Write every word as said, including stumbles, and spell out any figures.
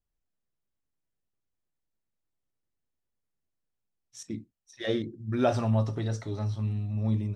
Sí, sí, hay, las onomatopeyas que usan son muy lindas.